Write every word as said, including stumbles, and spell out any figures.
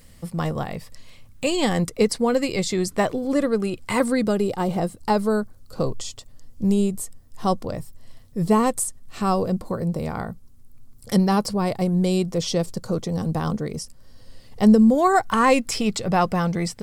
of my life. And it's one of the issues that literally everybody I have ever coached needs help with. That's how important they are. And that's why I made the shift to coaching on boundaries. And the more I teach about boundaries,